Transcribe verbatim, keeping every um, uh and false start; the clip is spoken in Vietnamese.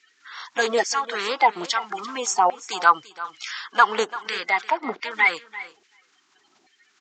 Lợi nhuận sau thuế đạt một trăm bốn mươi sáu tỷ đồng. Động lực để đạt các mục tiêu này